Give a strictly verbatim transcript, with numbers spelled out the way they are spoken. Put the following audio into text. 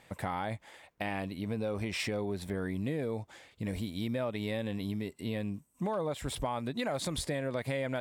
Mackay. And even though his show was very new, you know, he emailed Ian, and Ian more or less responded, you know, some standard like, hey, I'm not